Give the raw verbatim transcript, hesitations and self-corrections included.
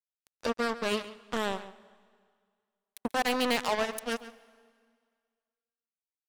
overweight. Um, but I mean, I always was